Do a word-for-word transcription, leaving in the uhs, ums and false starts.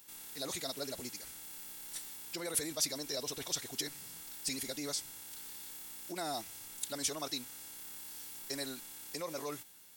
en la lógica natural de la política. Yo me voy a referir básicamente a dos o tres cosas que escuché, significativas. Una la mencionó Martín, en el enorme rol